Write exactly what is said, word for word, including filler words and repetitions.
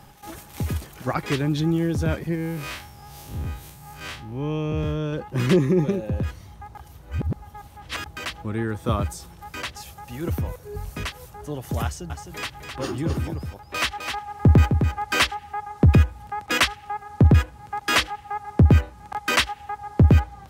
rocket engineers out here. What? What are your thoughts? It's beautiful. It's a little flaccid, but beautiful. beautiful.